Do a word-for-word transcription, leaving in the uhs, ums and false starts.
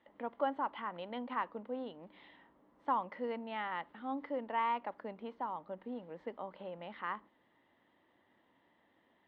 รบกวนสอบถามนิดนึงค่ะคุณผู้หญิงสองคืนเนี่ยห้องคืนแรกกับคืนที่สองคุณผู้หญิงรู้สึกโอเคไหมคะ